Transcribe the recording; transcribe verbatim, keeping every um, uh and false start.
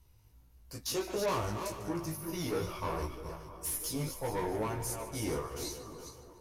To check one to put the feel high, skin over one's ears.